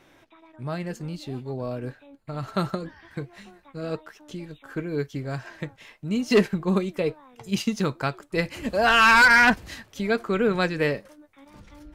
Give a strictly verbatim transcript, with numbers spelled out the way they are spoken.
マイナスにじゅうごはある。ああ、気が狂う気が。にじゅうご以下以上確定。ああ気が狂うマジで。